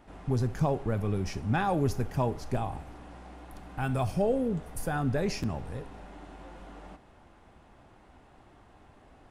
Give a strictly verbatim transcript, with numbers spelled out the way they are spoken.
was a cult revolution. Mao was the cult's guy. And the whole foundation of it